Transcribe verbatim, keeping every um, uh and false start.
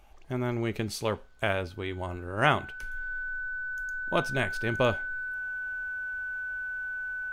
And then we can slurp as we wander around. What's next, Impa?